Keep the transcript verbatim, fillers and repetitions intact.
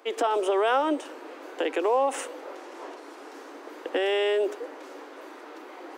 Three times around, take it off, and